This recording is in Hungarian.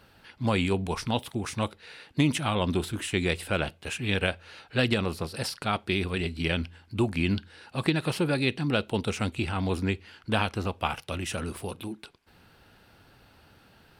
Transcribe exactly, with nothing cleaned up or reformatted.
Mai jobbos nackósnak nincs állandó szüksége egy felettes énre, legyen az az es ká pé vagy egy ilyen Dugin, akinek a szövegét nem lehet pontosan kihámozni, de hát ez a párttal is előfordult.